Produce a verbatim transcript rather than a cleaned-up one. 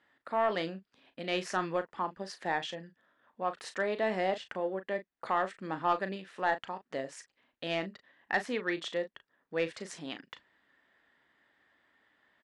Carling, in a somewhat pompous fashion, walked straight ahead toward the carved mahogany flat-top desk, and, as he reached it, waved his hand.